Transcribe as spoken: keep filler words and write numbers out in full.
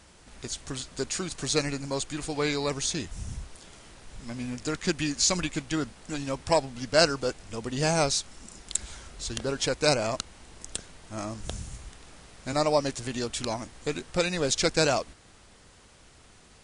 it's pre the truth presented in the most beautiful way you'll ever see. I mean, there could be, somebody could do it, you know, probably better, but nobody has. So you better check that out. Um, and I don't want to make the video too long. But, but anyways, check that out.